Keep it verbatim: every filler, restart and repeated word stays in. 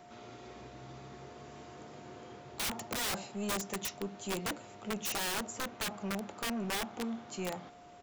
отправь весточку телек включается по кнопкам на пульте